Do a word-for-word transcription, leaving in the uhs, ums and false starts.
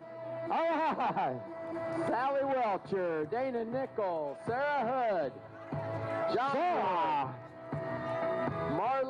All right. Sally Welcher, Dana Nichols, Sarah Hood, John Marlon.